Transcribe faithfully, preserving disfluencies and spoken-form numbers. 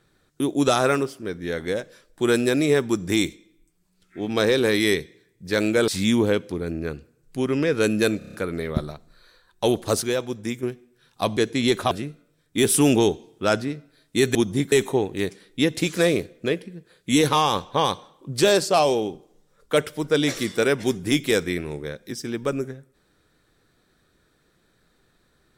उदाहरण उसमें दिया गया, पुरंजनी है बुद्धि, वो महल है ये, जंगल जीव है पुरंजन, पुर में रंजन करने वाला, और वो फंस गया बुद्धि में। अब कहती ये खा जी, ये सूंघो राजी, ये बुद्धि देखो, ये ये ठीक नहीं है, नहीं ठीक है, ये हाँ हाँ जैसा हो, कठपुतली की तरह बुद्धि के अधीन हो गया, इसलिए बंद गया।